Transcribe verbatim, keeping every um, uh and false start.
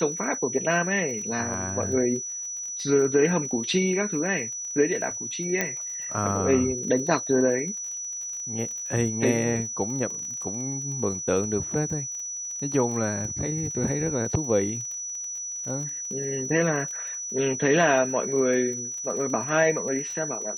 chống Pháp của Việt Nam ấy, là mọi À. người dưới dưới hầm Củ Chi các thứ này, dưới địa đạo Củ Chi ấy, là mọi Ờ. người đánh giặc dưới đấy. Nghe ê, Thì nghe cũng nhập cũng mường tượng được phết ấy. Nói chung là thấy tôi thấy rất là thú vị. Đó. ừm, thế là ừm, thấy là mọi người mọi người bảo hay, mọi người đi xem bảo là